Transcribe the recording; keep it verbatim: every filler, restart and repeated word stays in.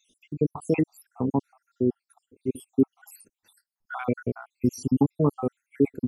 de Marseille, c'est vraiment des sinon, euh,